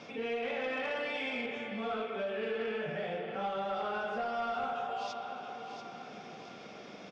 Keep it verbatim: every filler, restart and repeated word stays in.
मगर है ताजा